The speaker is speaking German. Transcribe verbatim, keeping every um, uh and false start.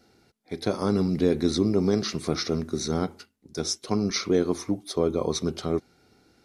Hätte einem der gesunde Menschenverstand gesagt, dass tonnenschwere Flugzeuge aus Metall